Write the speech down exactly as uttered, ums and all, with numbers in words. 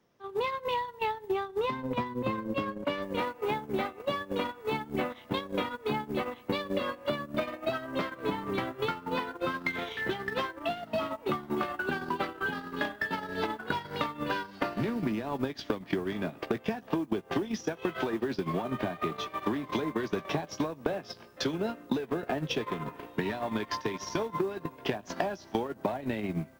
Meow Mix from Purina, the cat food with three separate flavors in one package. Three flavors that cats love best: tuna, liver, and chicken. Meow Mix tastes so good, cats ask for it by name.